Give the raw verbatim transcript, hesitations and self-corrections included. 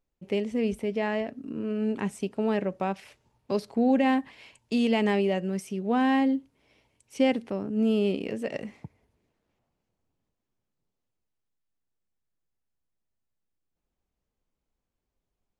Él se viste ya mm, así como de ropa f- oscura y la Navidad no es igual, ¿cierto? Ni, o sea,